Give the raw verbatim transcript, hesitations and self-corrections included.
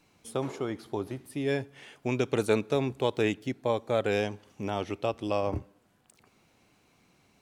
Stăm și o expoziție unde prezentăm toată echipa care ne-a ajutat la